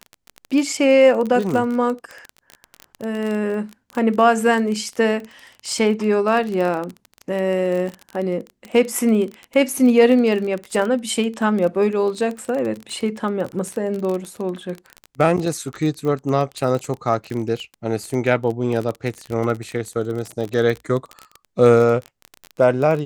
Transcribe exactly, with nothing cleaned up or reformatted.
Bir şeye Değil mi? odaklanmak, e, hani bazen işte şey diyorlar ya, e, hani hepsini hepsini yarım yarım yapacağına bir şeyi tam yap. Öyle olacaksa evet, bir şeyi tam yapması en doğrusu olacak. Bence Squidward ne yapacağına çok hakimdir. Hani Sünger Bob'un ya da Petri'nin ona bir şey söylemesine gerek yok. Ee, derler